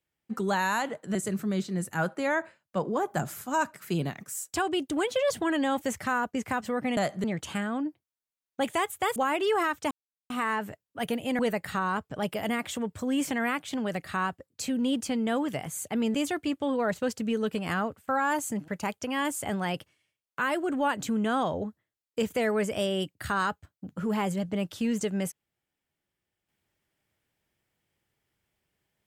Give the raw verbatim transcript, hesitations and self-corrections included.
glad this information is out there, but what the fuck, Phoenix? Toby, wouldn't you just want to know if this cop, these cops working in your town? Like that's, that's, why do you have to have like an inter with a cop, like an actual police interaction with a cop to need to know this? I mean, these are people who are supposed to be looking out for us and protecting us. And like, I would want to know if there was a cop who has been accused of mis-